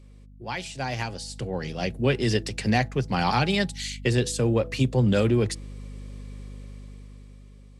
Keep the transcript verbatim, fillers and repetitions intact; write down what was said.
Why should I have a story? Like, what is it, to connect with my audience? Is it so what people know to expect?